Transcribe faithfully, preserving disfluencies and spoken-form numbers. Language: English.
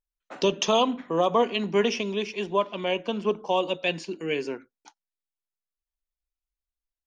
The term "rubber" in British English is what Americans would call a pencil eraser.